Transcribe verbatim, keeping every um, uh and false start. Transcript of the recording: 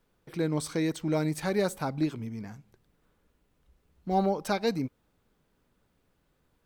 شکل نسخه طولانی تری از تبلیغ می‌بینند. ما معتقدیم